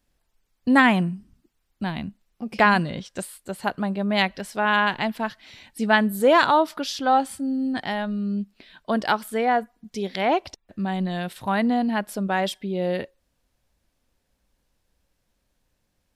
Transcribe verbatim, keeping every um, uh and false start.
Nein, nein. Okay. Gar nicht. Das, das hat man gemerkt. Es war einfach, sie waren sehr aufgeschlossen ähm, und auch sehr direkt. Meine Freundin hat zum Beispiel